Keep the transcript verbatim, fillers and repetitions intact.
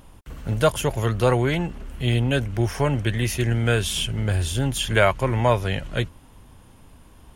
Ddeqs uqbel Darwin, yenna-d Buffon belli tilmas mehzent s leɛqel maḍi.